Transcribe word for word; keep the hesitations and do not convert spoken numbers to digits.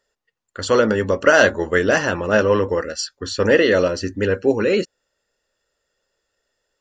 Kas oleme juba praegu või lähemal ajal olukorras, kus on erialasid, mille puhul Eesti